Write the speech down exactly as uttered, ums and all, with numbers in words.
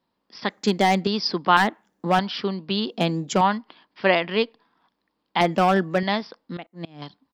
Saktiandi Subat, Wan Shun Bee, and John Frederick Adolphus McNair.